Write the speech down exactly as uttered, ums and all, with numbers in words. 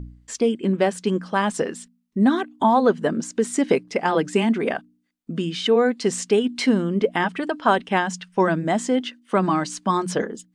Estate investing classes, not all of them specific to Alexandria. Be sure to stay tuned after the podcast for a message from our sponsors.